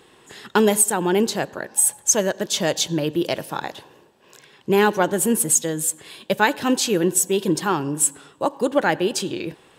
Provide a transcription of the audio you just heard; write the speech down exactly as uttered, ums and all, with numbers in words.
unless someone interprets so that the church may be edified. Now, brothers and sisters, if I come to you and speak in tongues, what good would I be to you?